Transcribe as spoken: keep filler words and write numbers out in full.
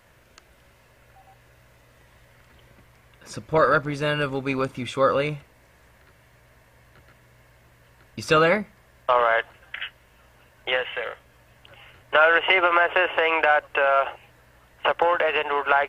Support representative will be with you shortly. You still there? Alright. Yes, sir. Now I received a message saying that uh, support agent would like